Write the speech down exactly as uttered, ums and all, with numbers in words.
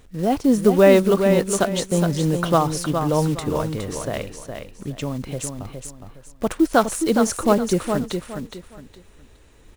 "That is the way of looking at such things in the class you belong to, I dare say," rejoined Hesper. "But with us it is quite different.